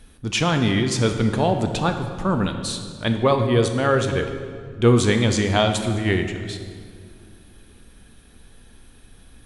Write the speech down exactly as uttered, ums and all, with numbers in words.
The Chinese has been called the type of permanence, and well he has merited it, dozing as he has through the ages.